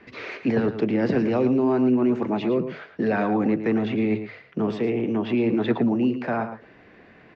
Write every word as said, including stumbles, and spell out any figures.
y las autoridades al día de hoy no dan ninguna información, la U N P no sigue, no se, no sigue, no se comunica.